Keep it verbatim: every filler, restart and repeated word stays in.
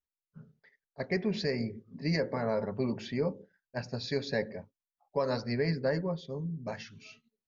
Aquest ocell tria per a la reproducció l'estació seca, quan els nivells d'aigua són baixos.